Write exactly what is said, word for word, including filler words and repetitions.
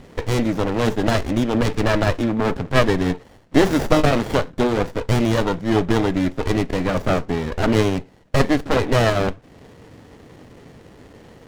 Indies on a Wednesday night and even making that night even more competitive, this is starting to shut doors for any other viewability for anything else out there. I mean, at this point now,